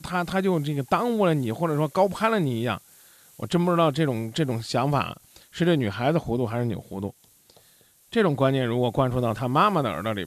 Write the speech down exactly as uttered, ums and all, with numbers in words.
他他就这个耽误了你，或者说高攀了你一样。我真不知道这种这种想法是这女孩子糊涂还是你糊涂。这种观念如果灌输到他妈妈的耳朵里